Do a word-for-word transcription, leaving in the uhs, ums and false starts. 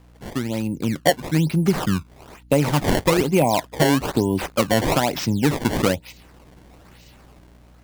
to remain in optimum condition, they have state-of-the-art cold stores at their sites in Worcestershire,